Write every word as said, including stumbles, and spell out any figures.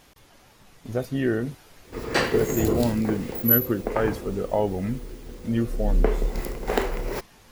That year, Berkeley won the Mercury Prize for the album "New Forms".